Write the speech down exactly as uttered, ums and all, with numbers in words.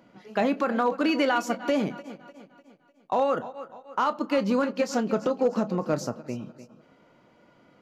कहीं पर नौकरी दिला सकते हैं और आपके जीवन के संकटों को खत्म कर सकते हैं।